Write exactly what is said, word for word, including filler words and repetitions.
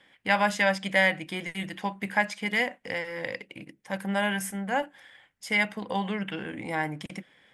Yavaş yavaş giderdi, gelirdi. Top birkaç kere e, takımlar arasında şey yapıl olurdu yani, gidip